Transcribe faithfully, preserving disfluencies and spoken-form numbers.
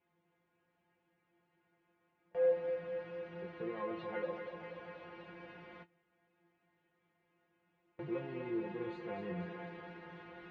التاني ما عملش حاجة أصلا. والله ربنا يستر علينا.